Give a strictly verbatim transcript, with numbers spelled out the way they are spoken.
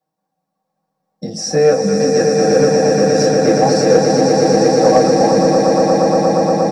Il sert de médiateur entre les cités anciennes et l'électorat de droite.